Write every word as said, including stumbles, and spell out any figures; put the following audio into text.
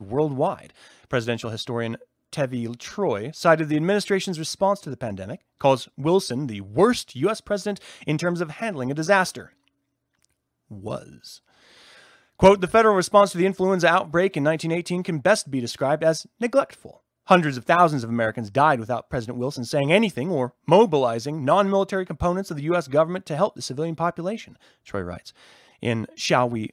worldwide. Presidential historian Tevi Troy cited the administration's response to the pandemic, calls Wilson the worst U S president in terms of handling a disaster. Was. Quote, the federal response to the influenza outbreak in nineteen eighteen can best be described as neglectful. Hundreds of thousands of Americans died without President Wilson saying anything or mobilizing non-military components of the U S government to help the civilian population, Troy writes. In Shall We